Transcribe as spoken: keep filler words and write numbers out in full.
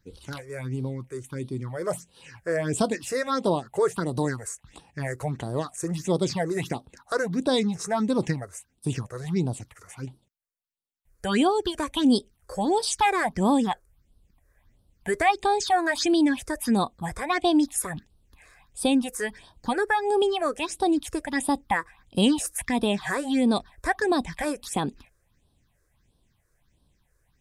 はい、見守っていきたいというふうに思います。えー、さて、シェームアウトはこうしたらどうよです。えー、今回は先日私が見てきたある舞台にちなんでのテーマです。ぜひお楽しみになさってください。土曜日だけにこうしたらどうよ。舞台鑑賞が趣味の一つの渡辺美希さん。先日、この番組にもゲストに来てくださった演出家で俳優の宅間孝之さん。